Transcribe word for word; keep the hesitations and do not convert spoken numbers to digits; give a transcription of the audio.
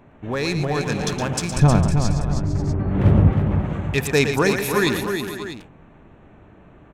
weigh more than twenty tons. If they break free,